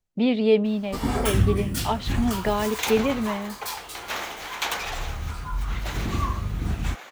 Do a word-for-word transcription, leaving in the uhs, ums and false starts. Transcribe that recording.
Bir yemin et sevgilim, aşkımız galip gelir mi?